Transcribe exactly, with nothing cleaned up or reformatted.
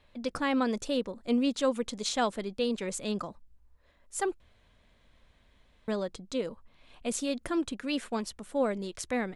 to climb on the table and reach over to the shelf at a dangerous angle. Some gorilla to do, as he had come to grief once before in the experiment.